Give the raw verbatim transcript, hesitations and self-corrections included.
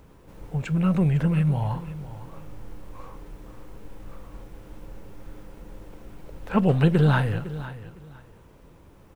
ผมจะมานั่งตรงนี้ทำไมหมอถ้าผมไม่เป็นไรอะ